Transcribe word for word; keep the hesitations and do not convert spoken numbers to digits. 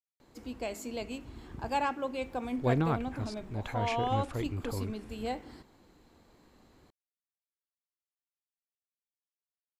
Recipe कैसी लगी, अगर आप लोग एक कमेंट करते हो ना तो हमें बहुत ही खुशी मिलती है।